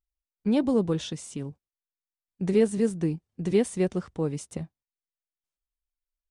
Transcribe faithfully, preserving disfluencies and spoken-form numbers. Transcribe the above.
Не было больше сил. Две звезды, две светлых повести.